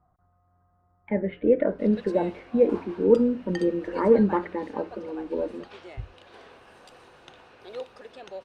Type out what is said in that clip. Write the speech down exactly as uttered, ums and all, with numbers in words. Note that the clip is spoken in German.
Er besteht aus insgesamt vier Episoden, von denen drei in Bagdad aufgenommen wurden.